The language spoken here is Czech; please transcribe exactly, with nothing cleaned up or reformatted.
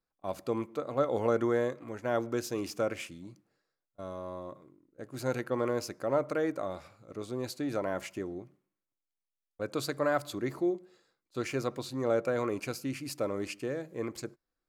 A v tomhle ohledu je možná vůbec nejstarší. A jak už jsem řekl, jmenuje se Canatrade a rozhodně stojí za návštěvu. Letos se koná v Curychu, což je za poslední léta jeho nejčastější stanoviště. Jen před